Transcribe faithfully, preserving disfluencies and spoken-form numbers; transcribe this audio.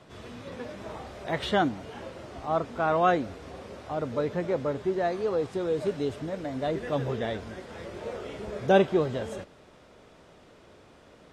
Action और कार्रवाई और बैठकें बढ़ती जाएगी, वैसे वैसे देश में महंगाई कम हो जाएगी दर की वजह से।